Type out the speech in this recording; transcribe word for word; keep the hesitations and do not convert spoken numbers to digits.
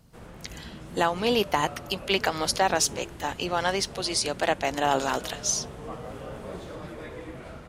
La humilitat implica mostrar respecte i bona disposició per aprendre dels altres.